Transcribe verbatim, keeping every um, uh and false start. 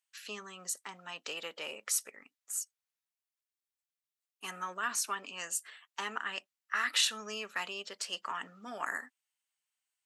feelings, and my day-to-day experience. And the last one is, am I actually ready to take on more?